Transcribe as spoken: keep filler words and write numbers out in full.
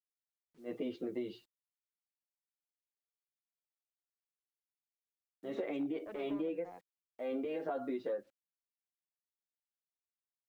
नीतीश नीतीश नहीं तो NDA NDA के एनडीए के साथ भी शायद।